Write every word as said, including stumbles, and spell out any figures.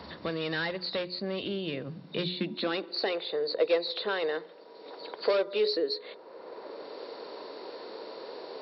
when the United States and the E U issued joint sanctions against China for abuses